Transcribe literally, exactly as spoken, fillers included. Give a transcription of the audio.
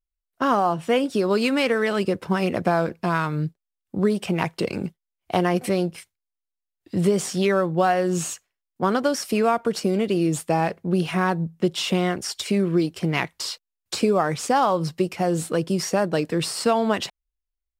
Oh, thank you. Well, you made a really good point about um, reconnecting. And I think this year was one of those few opportunities that we had the chance to reconnect to ourselves because, like you said, like there's so much